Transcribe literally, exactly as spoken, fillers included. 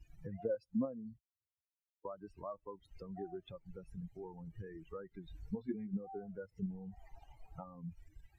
invest money. Well, just a lot of folks don't get rich off investing in four oh one Ks, right? Because most people don't even know what they're investing in. Um,